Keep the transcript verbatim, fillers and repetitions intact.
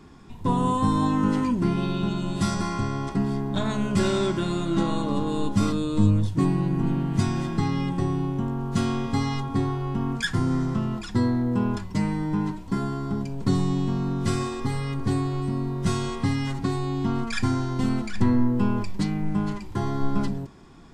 For me, under the lover's moon.